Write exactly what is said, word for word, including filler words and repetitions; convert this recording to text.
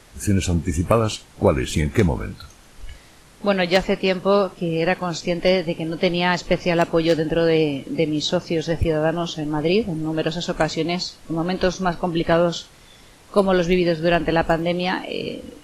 ¿Elecciones anticipadas cuáles y en qué momento? Bueno, yo hace tiempo que era consciente de que no tenía especial apoyo dentro de, de mis socios de Ciudadanos en Madrid, en numerosas ocasiones, en momentos más complicados como los vividos durante la pandemia. Eh,